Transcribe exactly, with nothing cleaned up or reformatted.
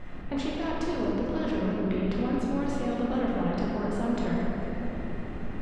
And she thought, too, of the pleasure it would be to once more sail the Butterfly to Fort Sumter.